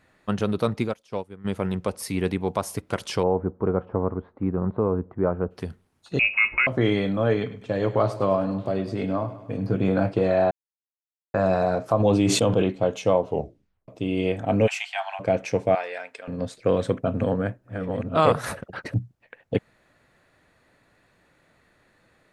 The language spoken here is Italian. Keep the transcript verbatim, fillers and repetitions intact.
Mangiando tanti carciofi a me fanno impazzire, tipo pasta e carciofi oppure carciofo arrostito, non so se ti piace a te. Sì, poi noi, cioè io qua sto in un paesino in Torino che è eh, famosissimo per il carciofo. Infatti, a noi ci chiamano calciofai, è anche il nostro soprannome. È una Ah, cosa-